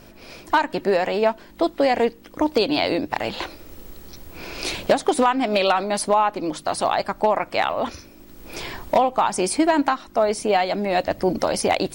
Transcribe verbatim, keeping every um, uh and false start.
Arki pyörii jo tuttujen rutiinien ympärillä. Joskus vanhemmilla on myös vaatimustaso aika korkealla. Olkaa siis hyvän tahtoisia ja myötätuntoisia itse.